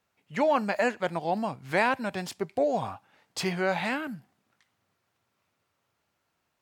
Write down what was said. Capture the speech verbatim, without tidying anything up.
Jorden med alt, hvad den rummer, verden og dens beboere, tilhører Herren.